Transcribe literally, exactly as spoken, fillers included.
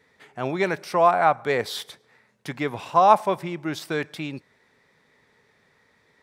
And we're going to try our best to give half of Hebrews thirteen